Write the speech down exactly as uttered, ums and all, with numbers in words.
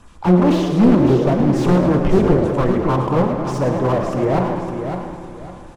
"I wish you would let me sort your papers for you, Uncle," said Dorothea.